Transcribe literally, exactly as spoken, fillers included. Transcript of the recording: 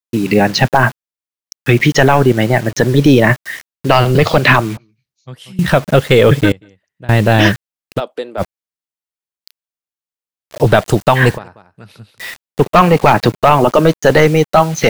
สี่เดือนใช่ป่ะเฮ้ยพี่จะเล่าดีไหมเนี่ยมันจะไม่ดีนะดอนไม่ควรทำโอเคครับโอเคโอเคได้ได้เราเป็นแบบโอ้แบบถูกต้องดีกว่าถูกต้องดีกว่าถูกต้องแล้วก็ไม่จะได้ไม่ต้องเสีย